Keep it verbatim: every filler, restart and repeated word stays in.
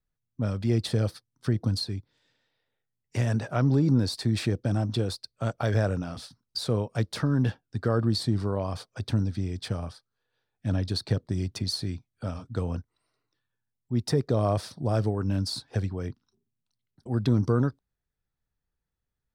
uh, V H F frequency. And I'm leading this two ship and I'm just, uh, I've had enough. So I turned the guard receiver off. I turned the V H off and I just kept the A T C uh, going. We take off, live ordnance, heavyweight. We're doing burner